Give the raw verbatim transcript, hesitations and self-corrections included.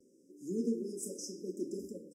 You're the ones that should make a difference.